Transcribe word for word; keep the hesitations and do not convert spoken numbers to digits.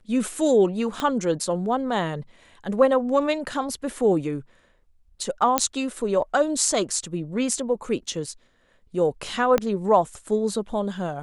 You fool, you hundreds on one man, and when a woman comes before you to ask you for your own sakes to be reasonable creatures, your cowardly wrath falls upon her.